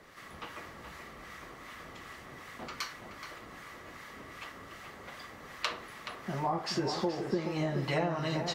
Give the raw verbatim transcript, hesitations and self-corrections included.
And locks this whole thing in down into